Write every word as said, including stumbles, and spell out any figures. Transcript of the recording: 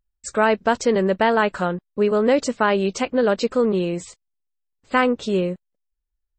subscribe button and the bell icon. We will notify you technological news. Thank you.